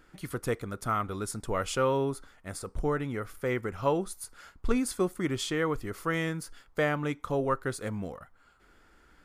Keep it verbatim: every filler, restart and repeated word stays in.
Thank you for taking the time to listen to our shows and supporting your favorite hosts. Please feel free to share with your friends, family, coworkers, and more.